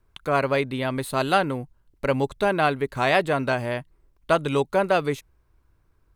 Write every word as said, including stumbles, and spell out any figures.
ਕਾਰਵਾਈ ਦੀਆਂ ਮਿਸਾਲਾਂ ਨੂੰ ਪ੍ਰਮੁੱਖਤਾ ਨਾਲ ਵਿਖਾਇਆ ਜਾਂਦਾ ਹੈ, ਤਦ ਲੋਕਾਂ ਦਾ ਵਿਸ਼